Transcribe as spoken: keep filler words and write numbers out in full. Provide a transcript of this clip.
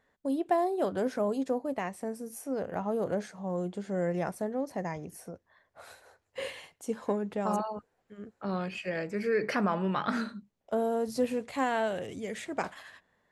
我一般有的时候一周会打三四次，然后有的时候就是两三周才打一次，几乎这样。哦，嗯，嗯，是，就是看忙不忙。呃，就是看也是吧，